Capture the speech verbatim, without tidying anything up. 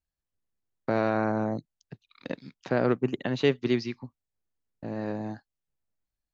ف... فأنا شايف بيليه وزيكو. آه،